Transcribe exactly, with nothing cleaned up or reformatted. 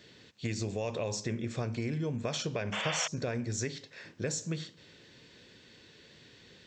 Jesu Wort aus dem Evangelium: Wasche beim Fasten dein Gesicht, lässt mich